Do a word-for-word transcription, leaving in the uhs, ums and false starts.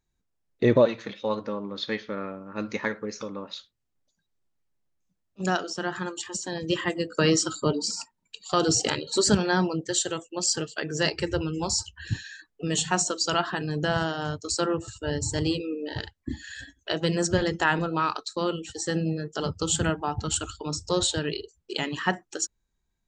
ايه رأيك في الحوار ده، ولا شايفة هل دي حاجة كويسة ولا وحشة؟ لا، بصراحة أنا مش حاسة إن دي حاجة كويسة خالص خالص، يعني خصوصا إنها منتشرة في مصر في أجزاء كده من مصر. مش حاسة بصراحة إن ده تصرف سليم بالنسبة للتعامل مع أطفال في سن تلتاشر اربعتاشر خمستاشر، يعني حتى